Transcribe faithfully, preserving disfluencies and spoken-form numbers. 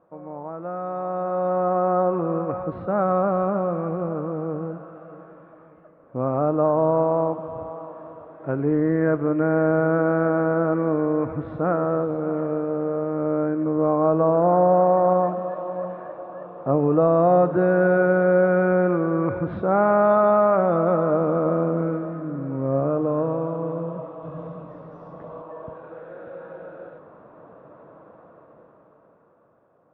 على الحسين وعلى علي بن الحسين وعلى أولاد الحسين وعلى